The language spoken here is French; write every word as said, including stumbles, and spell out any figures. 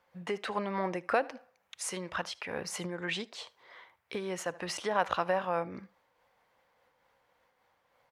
détournement des codes, c'est une pratique euh, sémiologique, et ça peut se lire à travers... Euh,